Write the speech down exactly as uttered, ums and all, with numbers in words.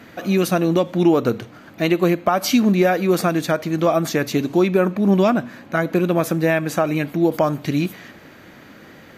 इहो असांजो हूंदो आहे पूरो अदद ऐं जेको हे पाछी हूंदी आहे इहो असांजो छा थी वेंदो आहे अंश या छेद कोई बि अणपूर हूंदो आहे न तव्हांखे पहिरियों त मां सम्झायां मिसाल हीअं टू अपॉन थ्री